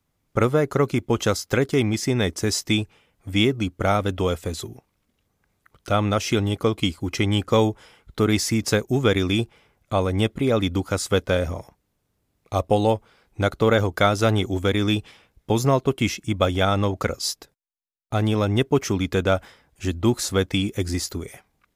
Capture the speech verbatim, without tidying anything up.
Prvé kroky počas tretej misijnej cesty viedli práve do Efezu. Tam našiel niekoľkých učeníkov, ktorí síce uverili, ale neprijali Ducha Svätého. Apolo, na ktorého kázanie uverili, poznal totiž iba Jánov krst. Ani len nepočuli teda, že Duch Svätý existuje.